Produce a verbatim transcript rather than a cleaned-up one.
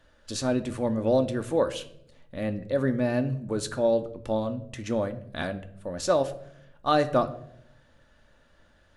decided to form a volunteer force, and every man was called upon to join, and for myself, I thought